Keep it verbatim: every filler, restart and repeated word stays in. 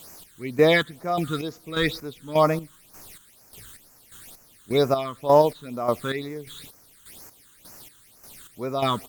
We dare to come to this place this morning with our faults and our failures, with our